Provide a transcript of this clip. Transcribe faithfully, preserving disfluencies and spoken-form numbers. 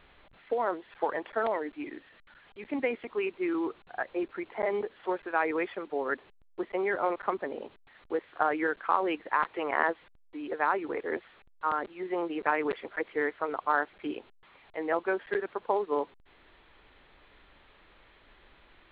forms for internal reviews. You can basically do a pretend source evaluation board within your own company with uh, your colleagues acting as the evaluators uh, using the evaluation criteria from the R F P. And they'll go through the proposal